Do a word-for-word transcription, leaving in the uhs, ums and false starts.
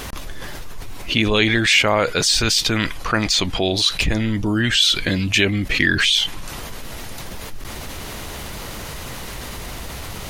He later shot assistant principals Ken Bruce and Jim Pierce.